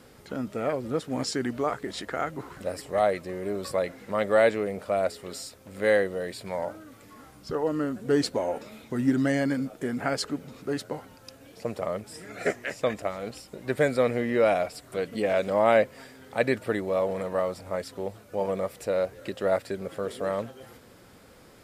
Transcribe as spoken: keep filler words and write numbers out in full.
ten thousand, that's one city block in Chicago. That's right, dude. It was like my graduating class was very, very small. So, I mean, baseball. Were you the man in, in high school baseball? Sometimes. Sometimes. It depends on who you ask. But, yeah, no, I I did pretty well whenever I was in high school, well enough to get drafted in the first round.